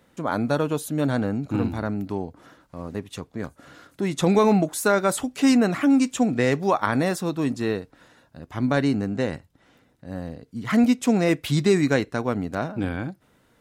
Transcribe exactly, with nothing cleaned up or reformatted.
좀 안 다뤄졌으면 하는 그런 음. 바람도 어, 내비쳤고요. 또 이 정광훈 목사가 속해 있는 한기총 내부 안에서도 이제 반발이 있는데 에, 이 한기총 내에 비대위가 있다고 합니다. 네.